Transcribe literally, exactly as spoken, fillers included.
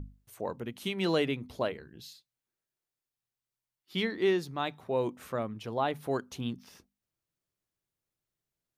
for, but accumulating players. Here is my quote from July fourteenth,